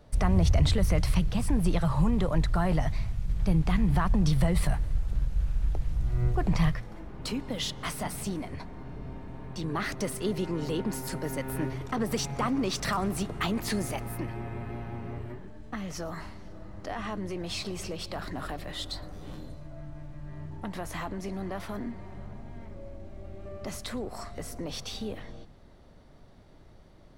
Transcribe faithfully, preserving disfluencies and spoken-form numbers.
dann nicht entschlüsselt, vergessen Sie Ihre Hunde und Gäule. Denn dann warten die Wölfe. Guten Tag. Typisch Assassinen. Die Macht des ewigen Lebens zu besitzen, aber sich dann nicht trauen, sie einzusetzen. Also, da haben Sie mich schließlich doch noch erwischt. Und was haben Sie nun davon? Das Tuch ist nicht hier.